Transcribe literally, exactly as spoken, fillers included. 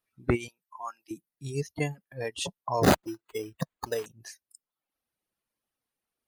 being on the eastern edge of the Great Plains.